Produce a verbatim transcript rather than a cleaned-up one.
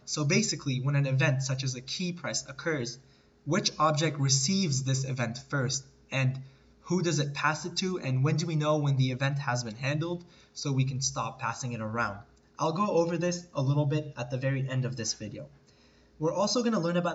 So basically, when an event such as a key press occurs, which object receives this event first, and who does it pass it to, and when do we know when the event has been handled so we can stop passing it around? I'll go over this a little bit at the very end of this video. We're also going to learn about